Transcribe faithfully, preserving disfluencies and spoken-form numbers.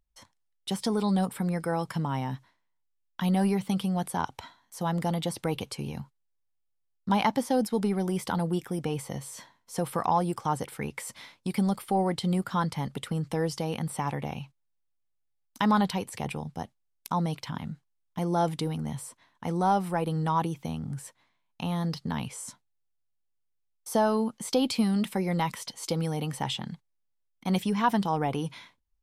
Just a little note from your girl, Kamaya. I know you're thinking what's up, so I'm gonna just break it to you. My episodes will be released on a weekly basis, so for all you closet freaks, you can look forward to new content between Thursday and Saturday. I'm on a tight schedule, but I'll make time. I love doing this. I love writing naughty things. And nice. So stay tuned for your next stimulating session. And if you haven't already,